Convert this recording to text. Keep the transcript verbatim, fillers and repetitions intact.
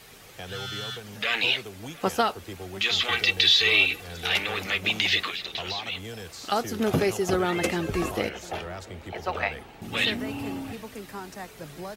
And they will be open Danny, over the weekend. What's up? For people just wanted to say, I know it might be difficult to trust a lot me. Of units Lots of new faces around the camp these days. So they're asking people it's okay. Well, so they can, people can contact the blood